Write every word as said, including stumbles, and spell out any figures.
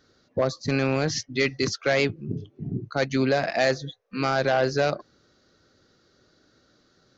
Postumus did describe Kajula as Maharaja